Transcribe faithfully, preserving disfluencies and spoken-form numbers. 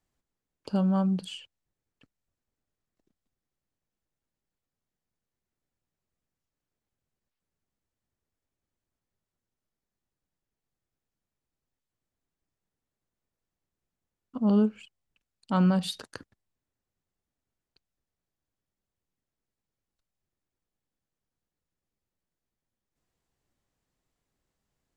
Tamamdır. Olur. Anlaştık.